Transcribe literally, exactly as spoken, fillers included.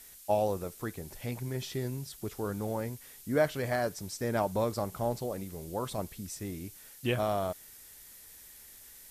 all of the freaking tank missions, which were annoying. You actually had some standout bugs on console and even worse on P C. Yeah. Uh,